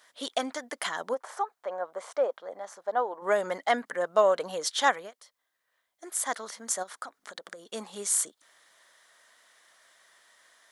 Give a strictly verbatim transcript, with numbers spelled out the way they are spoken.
He entered the cab with something of the stateliness of an old Roman emperor boarding his chariot, and settled himself comfortably in his seat.